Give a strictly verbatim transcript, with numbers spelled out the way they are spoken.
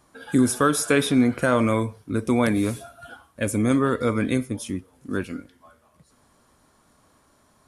He was first stationed in Kauno, Lithuania, as a member of an infantry regiment.